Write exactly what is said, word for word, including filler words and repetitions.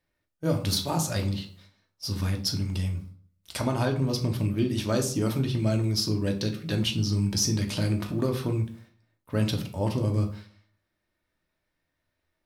Ja, das war's eigentlich soweit zu dem Game. Kann man halten, was man von will. Ich weiß, die öffentliche Meinung ist so, Red Dead Redemption ist so ein bisschen der kleine Bruder von Grand Theft Auto, aber